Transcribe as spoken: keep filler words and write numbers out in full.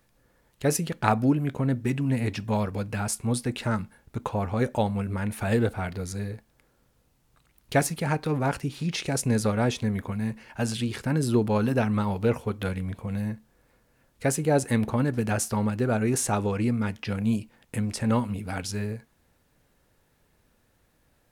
کسی که قبول میکنه بدون اجبار با دستمزد کم به کارهای عامل منفعه بپردازه، کسی که حتی وقتی هیچ کس نظاره‌اش نمیکنه از ریختن زباله در معابر خودداری میکنه، کسی که از امکان به دست آمده برای سواری مجانی امتناع می‌ورزه.